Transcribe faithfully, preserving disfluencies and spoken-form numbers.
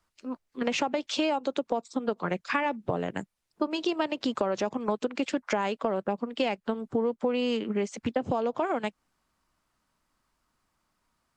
উম, মানে সবাই খেয়ে অন্তত পছন্দ করে, খারাপ বলে না। তুমি কি মানে কি করো যখন নতুন কিছু ট্রাই করো, তখন কি একদম পুরোপুরি রেসিপিটা ফলো করো না?